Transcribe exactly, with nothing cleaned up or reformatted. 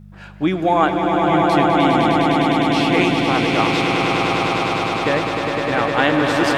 We want you to be changed by the gospel. Okay? Now, I am resisting